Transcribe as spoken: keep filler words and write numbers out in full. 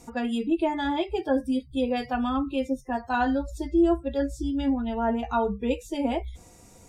का ये भी कहना है कि तस्दीक किए गए तमाम केसेस का ताल्लुक सिटी ऑफ विटलसी में होने वाले आउटब्रेक से है।